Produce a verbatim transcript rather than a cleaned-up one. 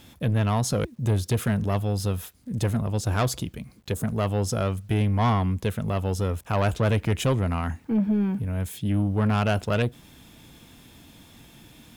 And then also there's different levels of different levels of housekeeping, different levels of being mom, different levels of how athletic your children are. Mm-hmm. You know, if you were not athletic,